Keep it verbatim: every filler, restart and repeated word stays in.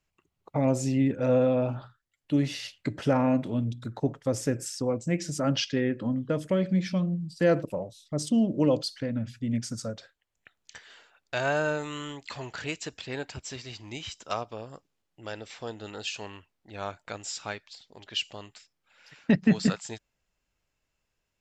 quasi äh, durchgeplant und geguckt, was jetzt so als nächstes ansteht. Und da freue ich mich schon sehr drauf. Hast du Urlaubspläne für die nächste Zeit? Ähm, konkrete Pläne tatsächlich nicht, aber meine Freundin ist schon, ja, ganz hyped und gespannt, wo es als nächstes